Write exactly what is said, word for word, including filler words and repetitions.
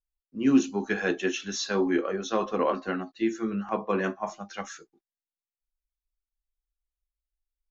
Newsbook iħeġġeġ lis-sewwieqa jużaw toroq alternattivi minħabba li hemm ħafna traffiku.